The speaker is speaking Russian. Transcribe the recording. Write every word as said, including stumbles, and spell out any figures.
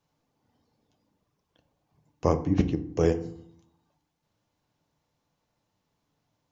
попивки п